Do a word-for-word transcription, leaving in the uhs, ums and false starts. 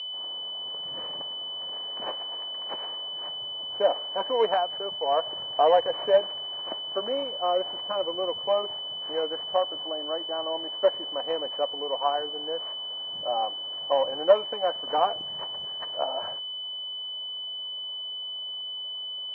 So, that's what we have so far. Uh, like I said, for me, uh, this is kind of a little close. You know, this carpet's laying right down on me, especially if my hammock's up a little higher than this. Um, oh, and another thing I forgot, uh,